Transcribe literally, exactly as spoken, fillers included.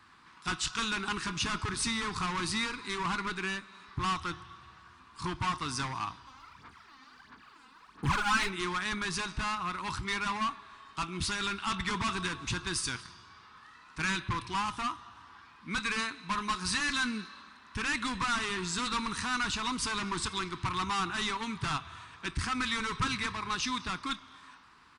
قتشقلن أنخمشا كرسية وخوازير إي وهر مدري بلاطة خوباط الزواء وهر عين إي وإي مزلتا هر أخمي روا قد مصيلن أبقو بغداد مش هتسخ تريل بوطلاثة مدري برمغزيلن تريقو باي زودو من خانة شلم صيلن موسيقلن برلمان أي أمتا اتخمل يونو بلقي برناشوتا كت